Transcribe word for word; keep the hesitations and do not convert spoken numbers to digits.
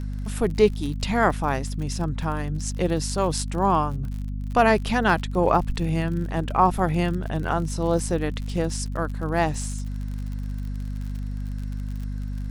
for Dickie terrifies me sometimes, it is so strong. But I cannot go up to him and offer him an unsolicited kiss or caress.